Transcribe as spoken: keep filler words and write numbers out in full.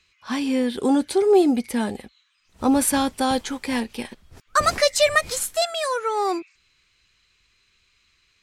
Hayır, unutur muyum bir tanem? Ama saat daha çok erken. Ama kaçırmak istemiyorum.